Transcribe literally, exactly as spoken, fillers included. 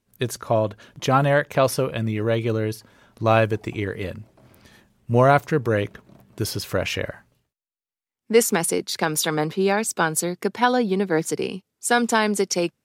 It's called John Eric Kelso and the Irregulars, live at the Ear Inn. More after a break. This is Fresh Air. This message comes from N P R sponsor Capella University. Sometimes it takes